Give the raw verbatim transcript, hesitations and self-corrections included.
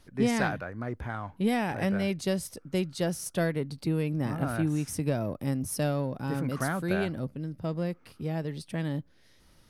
this yeah. Saturday, Maypow. Yeah, and there. they just they just started doing that nice. a few weeks ago, and so um, it's free there. and open to the public. Yeah, they're just trying to